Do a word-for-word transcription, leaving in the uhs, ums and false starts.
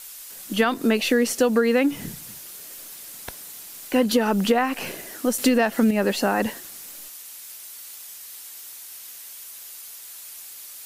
Jump, make sure he's still breathing. Good job, Jack. Let's do that from the other side.